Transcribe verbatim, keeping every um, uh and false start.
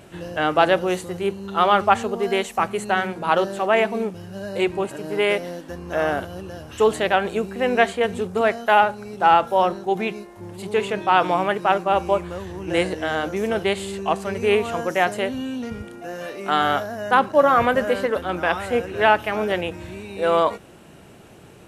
বাজার পরিস্থিতি, আমার পার্শ্ববর্তী দেশ পাকিস্তান, ভারত সবাই এখন এই পরিস্থিতিতে চলছে। কারণ ইউক্রেন রাশিয়ার যুদ্ধ একটা, তারপর কোভিড সিচুয়েশন মহামারী পার করার পর বিভিন্ন দেশ অর্থনীতি সংকটে আছে। তারপরও আমাদের দেশের ব্যবসায়িকরা কেমন জানি